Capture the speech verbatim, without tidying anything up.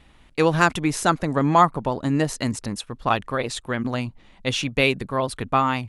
"It will have to be something remarkable in this instance," replied Grace grimly, as she bade the girls goodbye.